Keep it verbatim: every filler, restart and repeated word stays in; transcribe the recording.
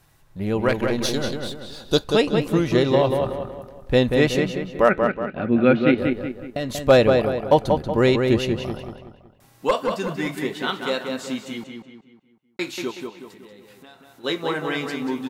Neil Record Insurance, the Clayton Frugier Law Firm, Penn Fishing, Berkeley, Abu Garcia, and Spider, Ultimate Braid Fishing Line. Welcome to the Big Fish. I'm Captain C T. Great show today. Late morning rains have moved